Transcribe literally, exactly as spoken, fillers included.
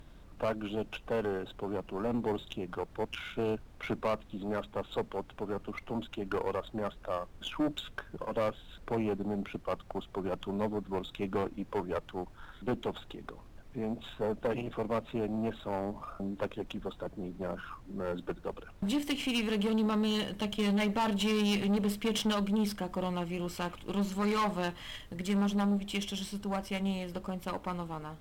także cztery z powiatu lęborskiego, po trzy przypadki z miasta Sopot, powiatu sztumskiego oraz miasta Słupsk oraz po jednym przypadku z powiatu nowodworskiego i powiatu bytowskiego. Więc te informacje nie są, tak jak i w ostatnich dniach, zbyt dobre. Gdzie w tej chwili w regionie mamy takie najbardziej niebezpieczne ogniska koronawirusa, rozwojowe, gdzie można mówić jeszcze, że sytuacja nie jest do końca opanowana?